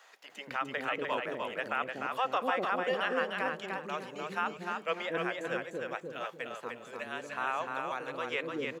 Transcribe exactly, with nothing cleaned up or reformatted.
จริงๆครับใครๆก็บอกแบบนี้นะครับข้อต่อไปครับเรื่องอาหารการกินของเราที่นี่ครับเรามีอาหารเสริมเป็นเสริมเป็นมื้อนะฮะเช้ากลางวันแล้วก็เย็น